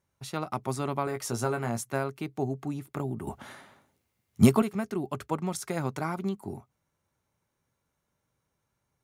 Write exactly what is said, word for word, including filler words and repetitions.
šel a pozoroval, jak se zelené stélky pohupují v proudu. Několik metrů od podmořského trávníku